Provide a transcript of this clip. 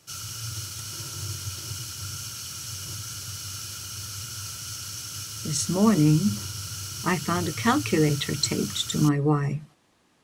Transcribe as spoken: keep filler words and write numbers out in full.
This morning, I found a calculator taped to my Y.